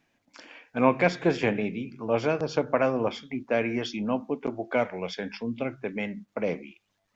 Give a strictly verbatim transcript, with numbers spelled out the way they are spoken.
En el cas que es generi, les ha de separar de les sanitàries i no pot abocar-les sense un tractament previ.